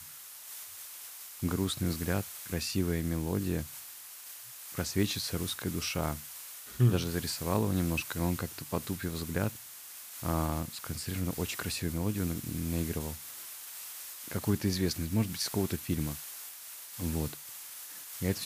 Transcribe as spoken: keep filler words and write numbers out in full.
грустный взгляд, красивая мелодия, просвечивается русская душа. Хм. Даже зарисовал его немножко, и он как-то потупив взгляд, а, сконцентрированно очень красивую мелодию на, наигрывал. Какой-то известный, может быть, из какого-то фильма. Вот. Я это